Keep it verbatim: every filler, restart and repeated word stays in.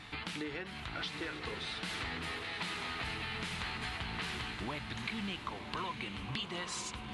Lehen asteartoz. Webguneko blogen bidez